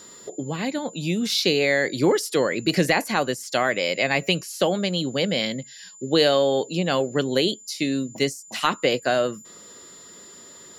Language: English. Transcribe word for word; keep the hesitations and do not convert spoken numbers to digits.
Why don't you share your story? Because that's how this started. And I think so many women will, you know, relate to this topic of